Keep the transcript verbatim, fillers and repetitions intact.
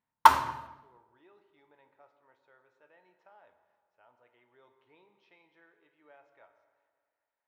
to a real human in customer service at any time. Sounds like a real game changer if you ask us.